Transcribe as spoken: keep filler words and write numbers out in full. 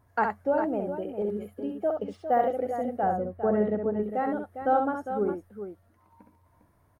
Actualmente el distrito está representado por el Republicano Thomas Reed.